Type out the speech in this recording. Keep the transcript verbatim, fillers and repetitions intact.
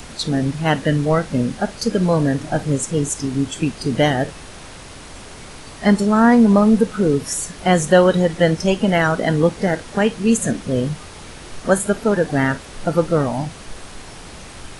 Richmond had been working up to the moment of his hasty retreat to bed, and lying among the proofs, as though it had been taken out and looked at quite recently, was the photograph of a girl.